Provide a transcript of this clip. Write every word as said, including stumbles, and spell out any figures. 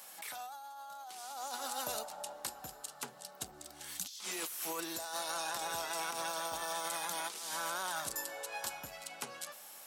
cup, cheerful life.